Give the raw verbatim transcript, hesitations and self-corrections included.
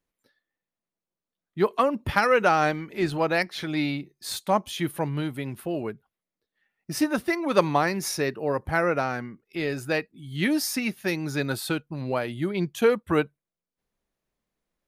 Your own paradigm is what actually stops you from moving forward. You see, the thing with a mindset or a paradigm is that you see things in a certain way. You interpret